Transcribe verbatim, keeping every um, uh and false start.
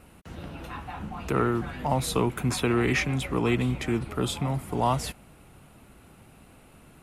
There are also considerations relating to the personal philosophy